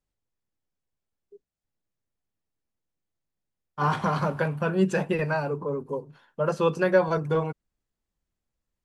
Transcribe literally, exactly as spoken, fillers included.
हाँ हाँ, कंफर्म ही चाहिए ना, रुको रुको, थोड़ा सोचने का वक्त दो।